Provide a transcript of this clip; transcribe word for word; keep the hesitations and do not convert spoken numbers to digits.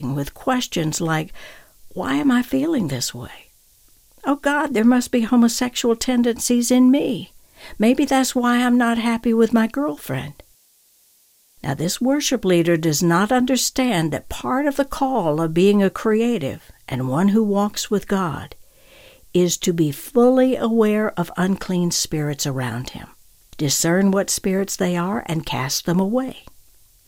with questions like, why am I feeling this way? Oh God, there must be homosexual tendencies in me. Maybe that's why I'm not happy with my girlfriend. Now, this worship leader does not understand that part of the call of being a creative and one who walks with God is to be fully aware of unclean spirits around him, discern what spirits they are, and cast them away.